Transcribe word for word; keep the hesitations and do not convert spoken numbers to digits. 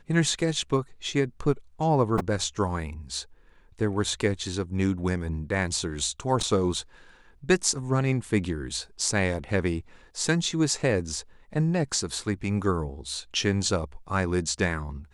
In her sketchbook, she had put all of her best drawings. There were sketches of nude women, dancers, torsos, bits of running figures, sad, heavy, sensuous heads, and necks of sleeping girls, chins up, eyelids down,